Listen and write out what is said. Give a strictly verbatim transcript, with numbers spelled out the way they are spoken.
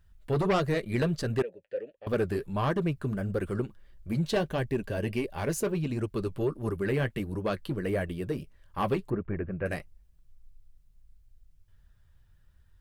பொதுவாக இளம் சந்திரகுப்தரும் அவரது மாடுமேய்க்கும் நண்பர்களும் விஞ்சா காட்டிற்கு அருகே அரசவையில் இருப்பது போல் ஒரு விளையாட்டை உருவாக்கி விளையாடியதை அவை குறிப்பிடுகின்றன.